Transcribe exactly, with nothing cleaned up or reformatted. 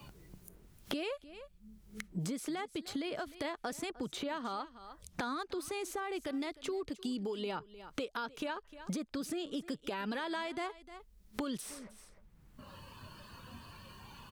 केह्? जिसलै पिछले हफ्तै असें पुच्छेआ हा तां तुसें साढ़े कन्नै झूठ की बोल्लेआ ते आखेआ जे तुसें इक कैमरा लाए दा ऐ? पुलस